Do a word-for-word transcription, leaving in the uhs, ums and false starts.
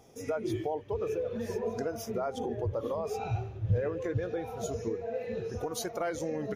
Cidades de polo, todas elas, grandes cidades como Ponta Grossa, é o incremento da infraestrutura. E quando você traz um